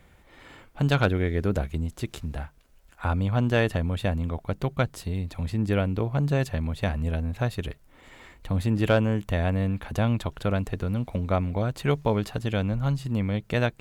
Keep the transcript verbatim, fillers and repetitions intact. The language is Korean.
환자 가족에게도 낙인이 찍힌다. 암이 환자의 잘못이 아닌 것과 똑같이 정신질환도 환자의 잘못이 아니라는 사실을, 정신질환을 대하는 가장 적절한 태도는 공감과 치료법을 찾으려는 헌신임을 깨닫게